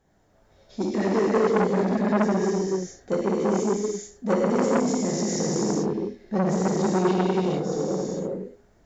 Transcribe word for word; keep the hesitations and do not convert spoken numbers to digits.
He added that in circumstances that it is that this is necessary when the situation calls for it.